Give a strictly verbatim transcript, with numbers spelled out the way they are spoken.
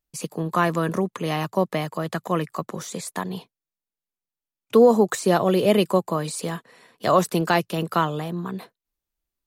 kun kaivoin ruplia ja kopeekoita kolikkopussistani. Tuohuksia oli eri kokoisia ja ostin kaikkein kalleimman.